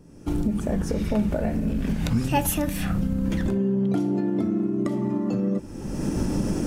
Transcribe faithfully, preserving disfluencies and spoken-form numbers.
Un saxofón para niños. Saxofón.